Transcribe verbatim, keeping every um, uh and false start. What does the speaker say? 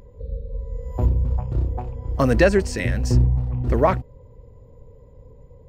On the desert sands, the rock